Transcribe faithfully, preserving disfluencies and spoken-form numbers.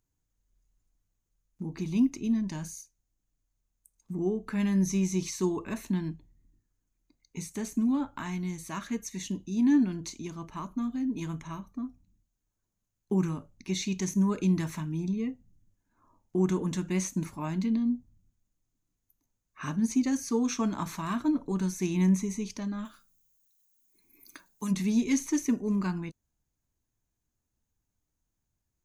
Wo gelingt Ihnen das? Wo können Sie sich so öffnen? Ist das nur eine Sache zwischen Ihnen und Ihrer Partnerin, Ihrem Partner? Oder geschieht das nur in der Familie? Oder unter besten Freundinnen? Haben Sie das so schon erfahren oder sehnen Sie sich danach? Und wie ist es im Umgang mit